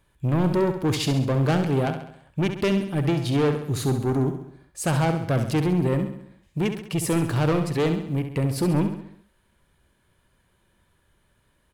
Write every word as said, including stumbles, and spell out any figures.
ᱱᱚᱣᱟ ᱫᱚ ᱯᱚᱥᱪᱤᱢ ᱵᱟᱝᱜᱟᱞ ᱨᱮᱭᱟᱜ ᱢᱤᱫᱴᱮᱱ ᱟᱹᱰᱤ ᱡᱤᱭᱟᱹᱲ ᱩᱥᱩᱞ ᱵᱩᱨᱩ ᱥᱟᱦᱟᱨ ᱫᱟᱨᱡᱤᱞᱤᱝ ᱨᱮᱱ ᱢᱤᱫ ᱠᱤᱥᱟᱹᱬ ᱜᱷᱟᱨᱚᱸᱡᱽ ᱨᱮᱱ ᱢᱤᱫᱴᱮᱱ ᱥᱩᱢᱩᱝ